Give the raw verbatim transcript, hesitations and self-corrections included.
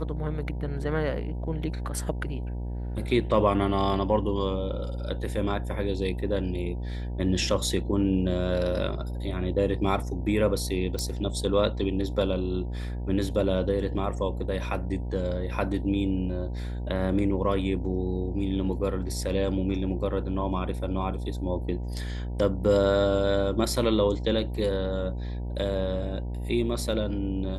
برضه مهم جدا زي ما يكون ليك اصحاب كتير. اكيد طبعا. انا انا برضو اتفق معاك في حاجه زي كده، ان ان الشخص يكون آه، يعني دايره معارفه كبيره، بس بس في نفس الوقت بالنسبه لل بالنسبه لدايره معارفه او كده يحدد آه، يحدد مين آه، مين قريب ومين لمجرد السلام ومين لمجرد ان هو معرفه ان هو عارف اسمه او كده. طب آه، مثلا لو قلت لك آه، آه، ايه مثلا